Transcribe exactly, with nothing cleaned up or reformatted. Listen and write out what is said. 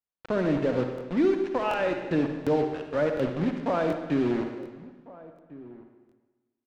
current endeavor, you try to build this, right? Like you try to